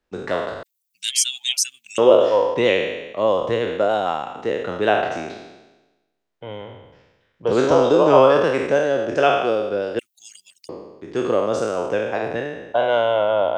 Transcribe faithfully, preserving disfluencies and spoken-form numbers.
ده بسبب إيه؟ بسبب إن هو آه تعب آه تعب بقى تعب كان بيلعب كتير. إمم. طب بس أنت هو من ضمن بصراحة هواياتك التانية بتلعب ب غير الكورة برضه، بتقرا مثلًا أو بتعمل حاجة تانية؟ أنا